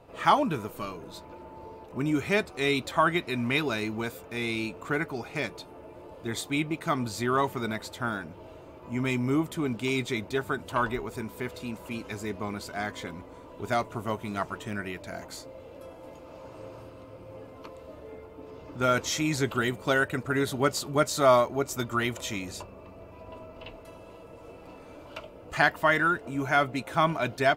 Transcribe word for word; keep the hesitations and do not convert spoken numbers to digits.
Hound of the Foes. When you hit a target in melee with a critical hit, their speed becomes zero for the next turn. You may move to engage a different target within fifteen feet as a bonus action, without provoking opportunity attacks. The cheese a Grave Cleric can produce. What's what's uh what's the Grave cheese? Pack Fighter, you have become adept